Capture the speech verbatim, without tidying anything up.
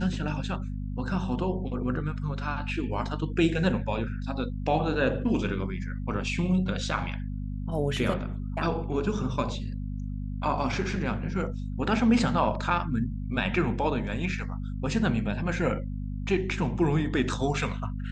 想起来好像我看好多我我这边朋友他去玩，他都背一个那种包，就是他的包是在肚子这个位置或者胸的下面哦，我是在这样的。哎，下。我就很好奇，哦哦，是是这样，就是我当时没想到他们买这种包的原因是什么，我现在明白他们是这这种不容易被偷是吗？